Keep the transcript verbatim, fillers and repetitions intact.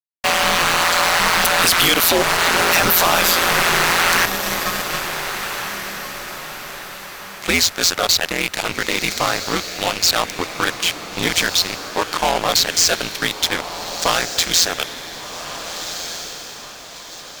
This beautiful M five. Please visit us at eight eighty-five Route one Southwood Bridge, New Jersey, or call us at seven three two, five two seven,